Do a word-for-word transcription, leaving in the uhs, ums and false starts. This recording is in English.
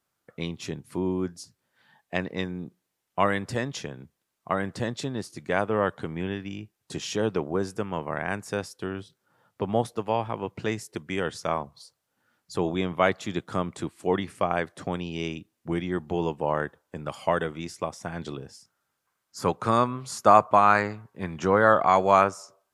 ancient foods. And in our intention, our intention is to gather our community, to share the wisdom of our ancestors, but most of all, have a place to be ourselves. So we invite you to come to forty-five twenty-eight Whittier Boulevard in the heart of East Los Angeles. So come, stop by, enjoy our awas,